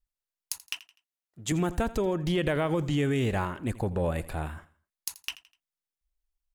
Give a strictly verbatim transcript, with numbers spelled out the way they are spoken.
Jumatatu ndiendaga gũthiĩ wĩra nĩ kũmboeka.